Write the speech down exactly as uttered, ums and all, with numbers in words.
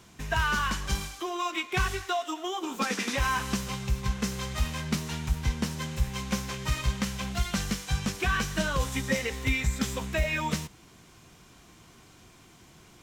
Tá, com o Logicard todo mundo vai brilhar. Cartão de benefícios, sorteio